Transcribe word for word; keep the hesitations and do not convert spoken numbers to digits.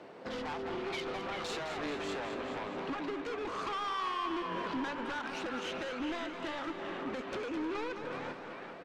מודדים חום, מרווח של שתי מטר, בכנות